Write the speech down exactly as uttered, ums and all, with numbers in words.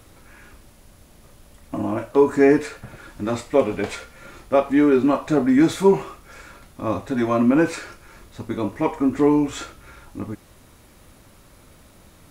Alright, okay it, and that's plotted it. That view is not terribly useful. I'll tell you one minute. So I pick on plot controls. And I pick